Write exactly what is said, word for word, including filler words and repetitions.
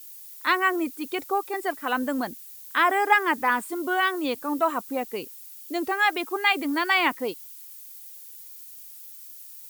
आं आंनि टिकेटखौ केन्सेल खालामदोंमोन आरो रांआ दासिमबो आंनि एकाउन्टाव हाबफैयाखै। नोंथाङा बेखौ नायदों ना नायाखै?